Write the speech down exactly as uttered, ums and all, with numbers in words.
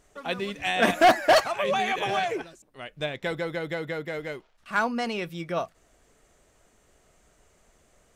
I need air. I'm away, I'm away. Right, there. Go, go, go, go, go, go, go, go. How many have you got?